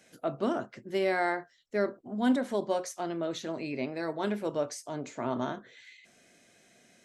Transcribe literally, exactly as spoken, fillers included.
a book. There, there are wonderful books on emotional eating. There are wonderful books on trauma.